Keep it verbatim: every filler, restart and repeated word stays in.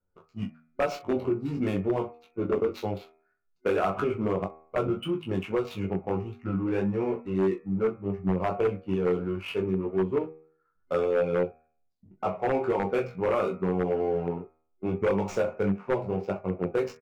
qui pas se contredisent, mais vont un petit peu dans l'autre sens. C'est-à-dire, après, je me rappelle pas de toutes, mais tu vois, si je reprends juste le loup et l'agneau et une autre dont je me rappelle qui est euh, le chêne et le roseau, euh, apprend qu'en fait, voilà, dans, on peut avoir certaines forces dans certains contextes,